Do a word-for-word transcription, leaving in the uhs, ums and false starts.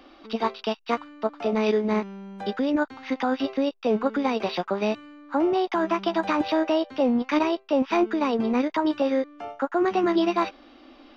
血がち決着っぽくてなえるな。イクイノックス当日 いってんご くらいでしょこれ。本命等だけど単勝で いってんに から いってんさん くらいになると見てる。ここまで紛れが